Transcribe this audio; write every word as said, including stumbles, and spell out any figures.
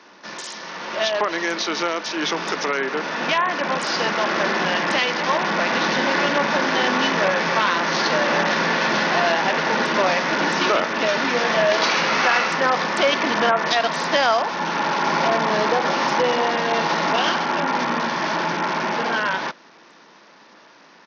Uh, Spanning en sensatie is opgetreden. Ja, er was uh, nog een uh, tijd over. Dus toen hebben we nog een uh, nieuwe vaas uh, uh, heb ik ontworpen. Dus zie ja. ik uh, hier uh, daar snel getekend, wel erg snel. En uh, dat is de uh, water.